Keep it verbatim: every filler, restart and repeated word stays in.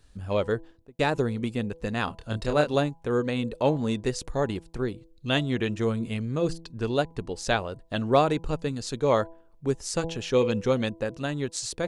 However, the gathering began to thin out, until at length there remained only this party of three, Lanyard enjoying a most delectable salad, and Roddy puffing a cigar with such a show of enjoyment that Lanyard suspected